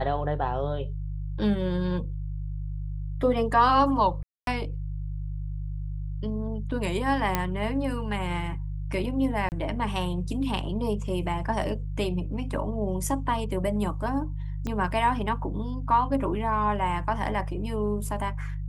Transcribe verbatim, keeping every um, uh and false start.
Ở đâu đây bà ơi? Ừm, tôi đang có một cái ừm, tôi nghĩ á là nếu như mà kiểu giống như là để mà hàng chính hãng đi thì bà có thể tìm mấy chỗ nguồn xách tay từ bên Nhật á, nhưng mà cái đó thì nó cũng có cái rủi ro là có thể là kiểu như sao ta,